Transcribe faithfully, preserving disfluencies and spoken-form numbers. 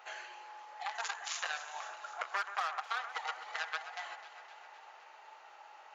And so, we're far behind it.